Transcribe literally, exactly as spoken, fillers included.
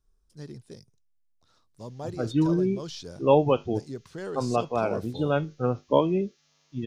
Fascinating thing. The Almighty Và is telling Moshe that your prayer is so powerful.